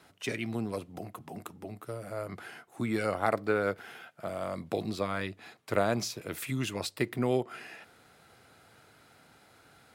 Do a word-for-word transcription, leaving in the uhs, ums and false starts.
Cherry Moon was bonken, bonken, bonken. Um, goeie, harde uh, bonsai, trance. Uh, Fuse was techno.